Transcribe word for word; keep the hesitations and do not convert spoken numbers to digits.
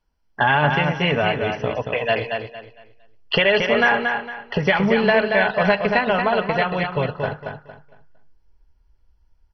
Ah, sí, sí, sí, dale, listo. Ok, dale, dale, dale. ¿Quieres una que sea muy larga? O sea, que sea normal o que sea muy corta.